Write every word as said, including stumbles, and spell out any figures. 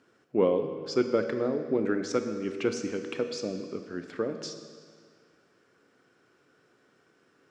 Well, said Bechamel, wondering suddenly if Jessie had kept some of her threats.